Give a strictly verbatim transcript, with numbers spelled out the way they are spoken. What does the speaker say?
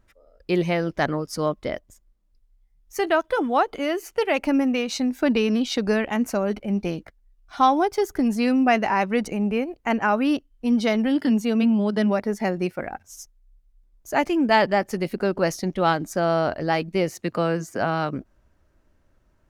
ill health and also of death. So, doctor, what is the recommendation for daily sugar and salt intake? How much is consumed by the average Indian, and are we in general consuming more than what is healthy for us? So I think that that's a difficult question to answer like this, because um,